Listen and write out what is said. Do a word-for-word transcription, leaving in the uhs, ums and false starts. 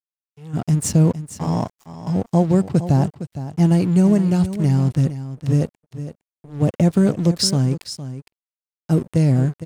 And so I'll, I'll, I'll work with that. And I know enough now that, that, that whatever it looks like out there,